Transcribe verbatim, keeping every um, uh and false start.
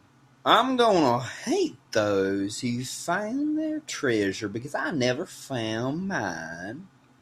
I'm gonna hate those who found their treasure because I never found mine.